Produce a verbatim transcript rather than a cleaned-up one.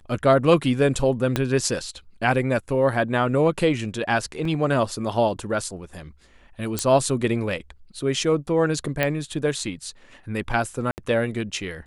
Utgard Loki then told them to desist, adding that Thor had now no occasion to ask anyone else in the hall to wrestle with him, and it was also getting late, so he showed Thor and his companions to their seats, and they passed the night there in good cheer.